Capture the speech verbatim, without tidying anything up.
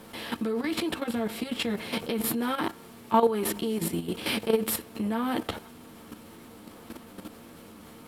But reaching towards our future, it's not always easy. It's not